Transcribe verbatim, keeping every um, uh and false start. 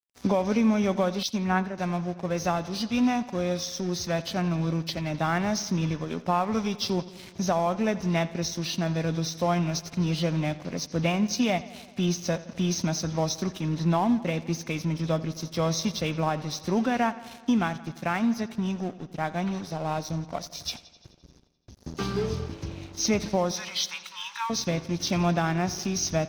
Govorimo i o godišnjim nagradama Vukove zadužbine koje su svečano uručene danas Milivoju Pavloviću za ogled, nepresušna verodostojnost književne korespondencije, pisca, pisma sa dvostrukim dnom, prepiska između Dobrice Ćosića i Vlade Strugara i Marti Frajn za knjigu U traganju za Lazom Kostićem. Svet pozorišta i knjiga osvetlit ćemo danas i Svetog